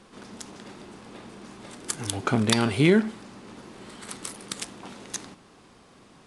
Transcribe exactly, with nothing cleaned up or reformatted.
And we'll come down here.